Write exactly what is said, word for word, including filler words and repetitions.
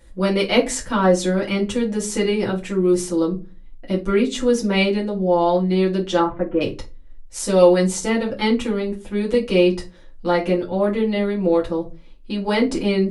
When the ex-Kaiser entered the city of Jerusalem, a breach was made in the wall near the Jaffa Gate. So instead of entering through the gate like an ordinary mortal, he went in